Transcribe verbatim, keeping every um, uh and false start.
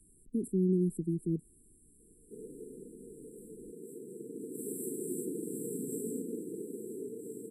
That's very nice of you, Fred.